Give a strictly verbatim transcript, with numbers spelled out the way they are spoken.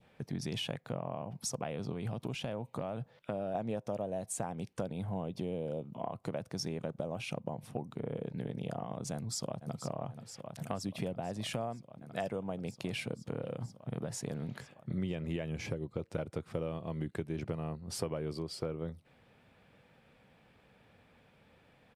tűzések a szabályozói hatóságokkal. Emiatt arra lehet számítani, hogy a következő években lassabban fog nőni a Zen huszonhatnak a, az ügyfélbázisa. Erről majd még később beszélünk. Milyen hiányosságokat tártak fel a, a működésben a szabályozó szervek?